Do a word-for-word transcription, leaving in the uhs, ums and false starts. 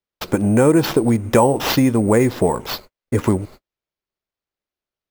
But notice that we don't see the waveforms. If we